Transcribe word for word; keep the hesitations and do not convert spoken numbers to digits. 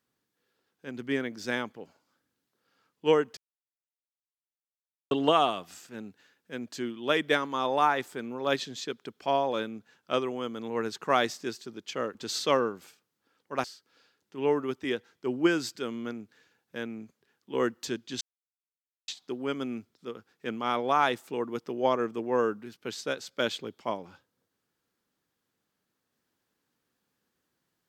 and to be an example. Lord, to love and, and to lay down my life in relationship to Paula and other women, Lord, as Christ is to the church, to serve. Lord, I ask the Lord with the, the wisdom and, and, Lord, to just the women in my life, Lord, with the water of the Word, especially Paula.